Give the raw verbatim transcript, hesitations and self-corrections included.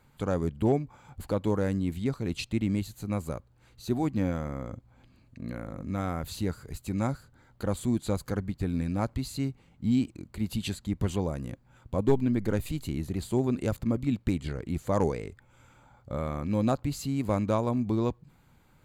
устраивать дом, в который они въехали четыре месяца назад. Сегодня на всех стенах красуются оскорбительные надписи и критические пожелания. Подобными граффити изрисован и автомобиль Пейджа, и Фароэ. Но надписей вандалам было